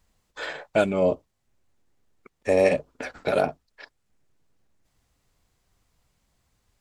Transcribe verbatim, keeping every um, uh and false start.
あの、えーだから、